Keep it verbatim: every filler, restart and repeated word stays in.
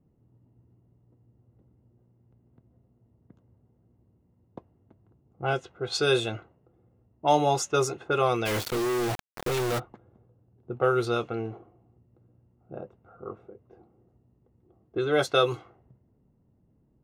That's precision. Almost doesn't fit on there, so we'll clean the, the burrs up, and that's perfect. Do the rest of them.